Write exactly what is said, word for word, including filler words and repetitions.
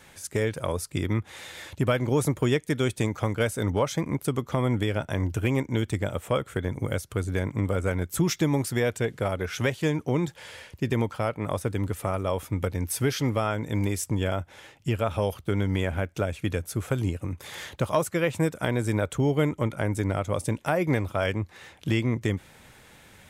Geld ausgeben. Die beiden großen Projekte durch den Kongress in Washington zu bekommen, wäre ein dringend nötiger Erfolg für den U S-Präsidenten, weil seine Zustimmungswerte gerade schwächeln und die Demokraten außerdem Gefahr laufen, bei den Zwischenwahlen im nächsten Jahr ihre hauchdünne Mehrheit gleich wieder zu verlieren. Doch ausgerechnet eine Senatorin und ein Senator aus den eigenen Reihen legen dem